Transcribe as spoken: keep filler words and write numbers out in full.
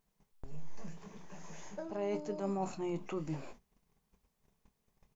проекты домов на ютубе